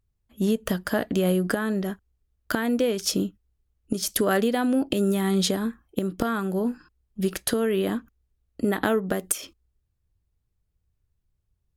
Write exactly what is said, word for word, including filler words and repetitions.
y'eitaka rya Uganda kandi eki nikitwariramu enyanja empango Victoria na Albert.